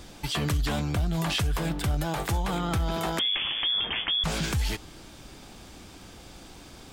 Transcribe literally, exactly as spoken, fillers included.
که میگن من عاشق تنوعم.